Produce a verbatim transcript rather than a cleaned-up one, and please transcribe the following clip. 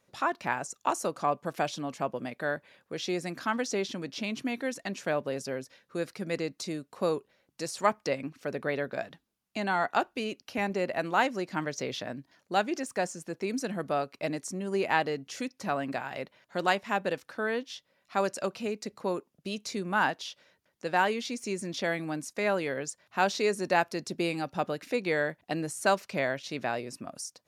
podcast, also called Professional Troublemaker, where she is in conversation with changemakers and trailblazers who have committed to, quote, disrupting for the greater good. In our upbeat, candid, and lively conversation, Lovey discusses the themes in her book and its newly added truth-telling guide, her life habit of courage, how it's okay to, quote, be too much, the value she sees in sharing one's failures, how she has adapted to being a public figure, and the self-care she values most.